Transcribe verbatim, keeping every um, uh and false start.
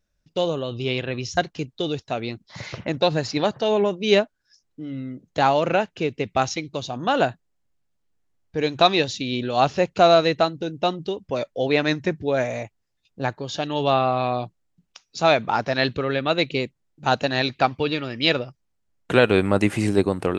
todos los días y revisar que todo está bien. Entonces, si vas todos los días, mmm, te ahorras que te pasen cosas malas. Pero en cambio, si lo haces cada de tanto en tanto, pues obviamente, pues la cosa no va, ¿sabes? Va a tener el problema de que va a tener el campo lleno de mierda. Claro, es más difícil de controlar.